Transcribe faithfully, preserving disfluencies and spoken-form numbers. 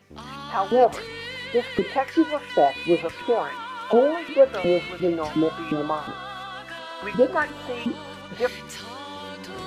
However, this protective effect was apparent only to those within the Smoky Mountains. We did not see different